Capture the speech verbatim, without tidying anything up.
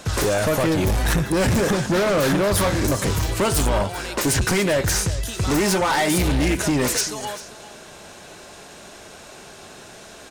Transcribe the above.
Yeah, fucking, fuck you. no, no, no, you know what's fucking... Okay, first of all, this Kleenex, the reason why I even need a Kleenex